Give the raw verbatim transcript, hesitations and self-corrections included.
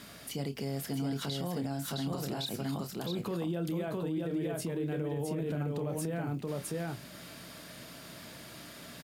ziarik ez genuen jaso, beraz horrengoz lasai horrengoz lasai. Ohiko deialdia covid hemeretziaren aro honetan antolatzea, antolatzea.